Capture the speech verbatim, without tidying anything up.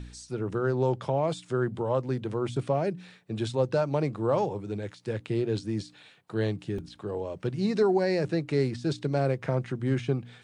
that are very low cost, very broadly diversified, and just let that money grow over the next decade as these grandkids grow up. But either way, I think a systematic contribution